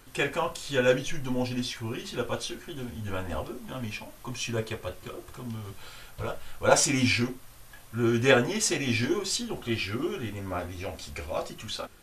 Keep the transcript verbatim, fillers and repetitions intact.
Quelqu'un qui a l'habitude de manger des sucreries, s'il n'a pas de sucre, il devient, il devient nerveux, bien méchant, comme celui-là qui n'a pas de clope, comme euh, voilà, voilà c'est les jeux. Le dernier c'est les jeux aussi, donc les jeux, les, les, les gens qui grattent et tout ça.